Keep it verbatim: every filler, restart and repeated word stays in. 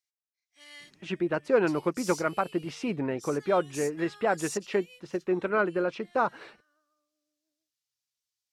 Le precipitazioni hanno colpito gran parte di Sydney, con le piogge, le spiagge settentrionali della città